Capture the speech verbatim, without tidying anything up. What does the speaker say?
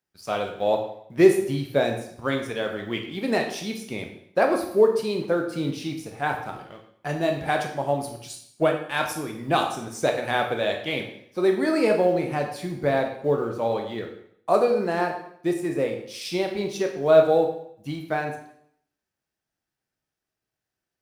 side of the ball. This defense brings it every week. Even that Chiefs game, that was fourteen thirteen Chiefs at halftime. And then Patrick Mahomes just went absolutely nuts in the second half of that game. So they really have only had two bad quarters all year. Other than that, this is a championship level defense.